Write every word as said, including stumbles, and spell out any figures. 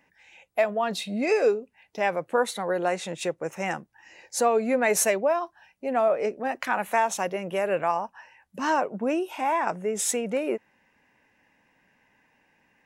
and wants you to have a personal relationship with him. So you may say, well, you know, it went kind of fast, I didn't get it all, but we have these C Ds.